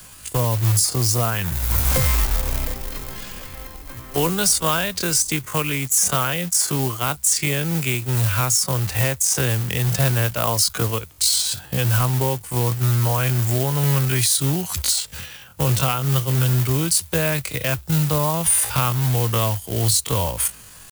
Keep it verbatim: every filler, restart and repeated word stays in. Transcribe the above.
worden zu sein. Bundesweit ist die Polizei zu Razzien gegen Hass und Hetze im Internet ausgerückt. In Hamburg wurden neun Wohnungen durchsucht, unter anderem in Dulsberg, Eppendorf, Hamm oder auch Oostdorf.